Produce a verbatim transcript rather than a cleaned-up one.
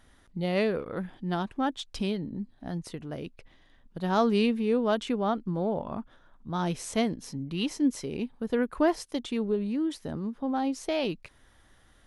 "No, not much tin," answered Lake, "but I'll leave you what you want more, my sense and decency, with a request that you will use them for my sake."